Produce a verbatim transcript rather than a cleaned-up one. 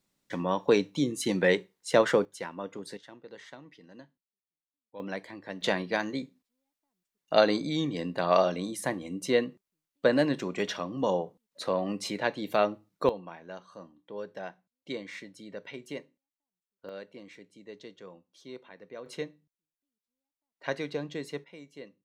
怎么会定性为销售假冒注册商标的商品了呢？我们来看看这样一个案例。二零一一年到二零一三年间，本案的主角程某从其他地方购买了很多的电视机的配件和电视机的这种贴牌的标签，他就将这些配件